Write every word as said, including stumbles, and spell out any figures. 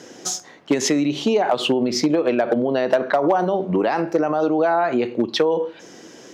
quien se dirigía a su domicilio en la comuna de Talcahuano durante la madrugada y escuchó